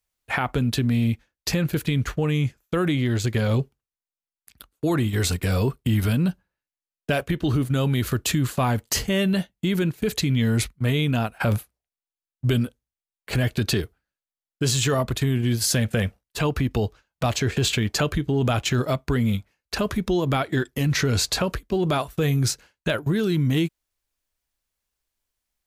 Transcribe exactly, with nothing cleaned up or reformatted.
happened to me ten, fifteen, twenty, thirty years ago, forty years ago, even, that people who've known me for two, five, ten, even fifteen years may not have been connected to. This is your opportunity to do the same thing. Tell people about your history. Tell people about your upbringing. Tell people about your interests. Tell people about things that really make